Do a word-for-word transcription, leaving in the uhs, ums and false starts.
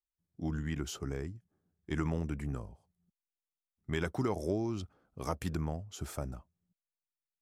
où luit le soleil, et le monde du Nord. Mais la couleur rose, rapidement, se fana.